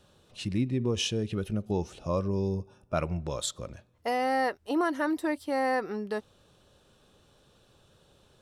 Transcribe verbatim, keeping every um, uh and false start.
کلیدی باشه که بتونه قفل‌ها رو برامون باز کنه. ایمان همونطور که